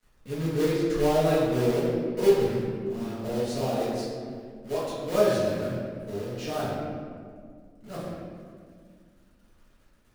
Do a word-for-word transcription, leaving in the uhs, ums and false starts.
In the great twilight world, open on all sides, what was there for a child? Nothing.